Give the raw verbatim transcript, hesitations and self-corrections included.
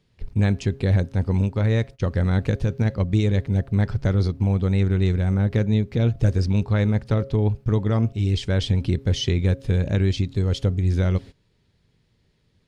Nem csökkenhetnek a munkahelyek, csak emelkedhetnek, a béreknek meghatározott módon évről évre emelkedniük kell, tehát ez munkahely megtartó program és versenyképességet erősítő vagy stabilizáló.